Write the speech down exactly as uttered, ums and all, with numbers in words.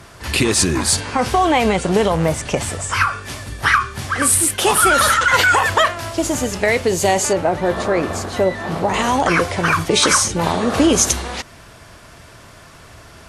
Kisses. Her full name is Little Miss Kisses. This is Kisses. Kisses is very possessive of her treats. She'll growl and become a vicious, snarling beast.